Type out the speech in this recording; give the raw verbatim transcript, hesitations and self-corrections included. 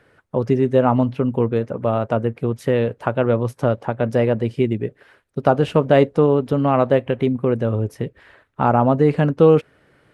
অতিথিদের আমন্ত্রণ করবে তা- বা তাদেরকে হচ্ছে থাকার ব্যবস্থা, থাকার জায়গা দেখিয়ে দিবে। তো তাদের সব দায়িত্বর জন্য আলাদা একটা টিম করে দেওয়া হয়েছে। আর আমাদের এখানে তো